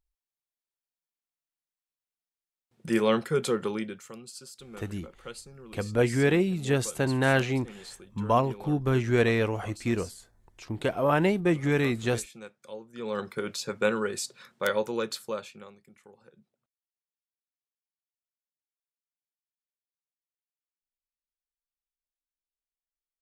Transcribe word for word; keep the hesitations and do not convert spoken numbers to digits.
تدی کە بە گوێرەی جەستە ناژین باڵکو بە گوێرەی ڕۆحی پیرۆز چونکە ئەوانەی بە گوێرەی جەست